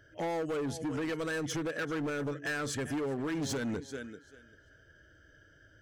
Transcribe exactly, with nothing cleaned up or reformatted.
Always give an answer to every man that asketh you a reason.